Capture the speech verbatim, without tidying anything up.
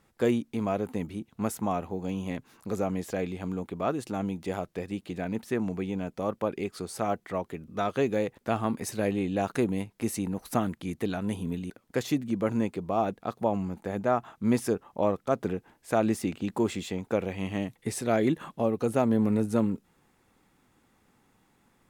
कई इमारतें भी मस्मार हो गई हैं। गजा में इसराइली हमलों के बाद इस्लामिक जिहाद तहरीक की जानिब से मुबैना तौर पर एक सौ साठ रॉकेट दागे गए, ताहम इसराइली इलाके में किसी नुकसान की इत्तला नहीं मिली। कशीदगी बढ़ने के बाद अक़वाम मुत्तहिदा, मिस्र और कतर सालिसी की कोशिशें कर रहे हैं। इसराइल और गजा में मुनज़्ज़म